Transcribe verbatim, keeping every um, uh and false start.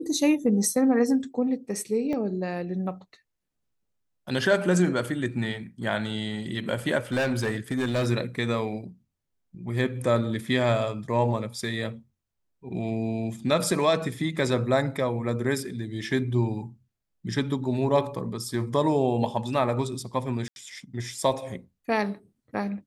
انت شايف ان السينما لازم تكون للتسلية ولا للنقد؟ انا شايف لازم يبقى فيه الاتنين، يعني يبقى فيه افلام زي الفيل الازرق كده و... وهيبتا اللي فيها دراما نفسية، وفي نفس الوقت فيه كازابلانكا وولاد رزق اللي بيشدوا بيشدوا الجمهور اكتر، بس يفضلوا محافظين على جزء ثقافي مش مش سطحي. فعلا، فعلا.